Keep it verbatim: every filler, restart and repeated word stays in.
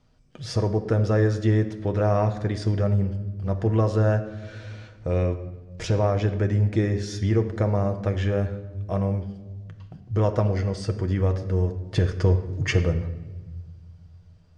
s robotem zajezdit po dráhách, které jsou dané na podlaze, převážet bedínky s výrobkama, takže ano, byla ta možnost se podívat do těchto učeben.